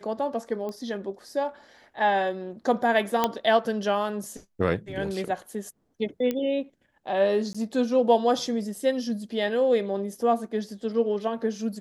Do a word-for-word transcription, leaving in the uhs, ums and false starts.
contente parce que moi aussi, j'aime beaucoup ça. Euh, comme par exemple, Elton John, c'est ouais, un de mes sûr. artistes préférés. Euh, je dis toujours, bon, moi, je suis musicienne, je joue du piano, et mon histoire, c'est que je dis toujours aux gens que je joue du